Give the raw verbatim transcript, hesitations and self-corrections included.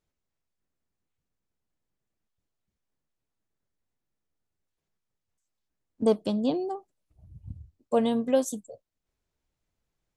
Dependiendo, por ejemplo, si te-